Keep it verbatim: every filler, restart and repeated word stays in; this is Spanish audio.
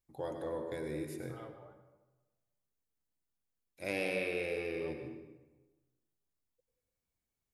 ¿Cuánto que dice? Ah, bueno. Eh,